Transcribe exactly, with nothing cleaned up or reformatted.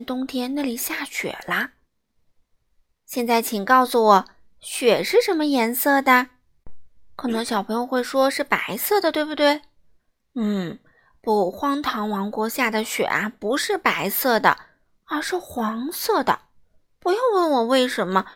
冬天那里下雪啦。现在请告诉我，雪是什么颜色的？可能小朋友会说是白色的，对不对？嗯，不，荒唐王国下的雪啊，不是白色的，而是黄色的。不要问我为什么，